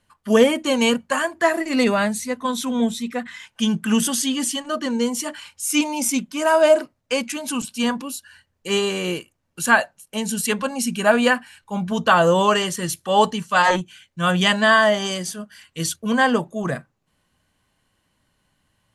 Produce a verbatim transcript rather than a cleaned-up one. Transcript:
puede tener tanta relevancia con su música que incluso sigue siendo tendencia sin ni siquiera haber hecho en sus tiempos, eh, o sea, en sus tiempos ni siquiera había computadores, Spotify, no había nada de eso. Es una locura.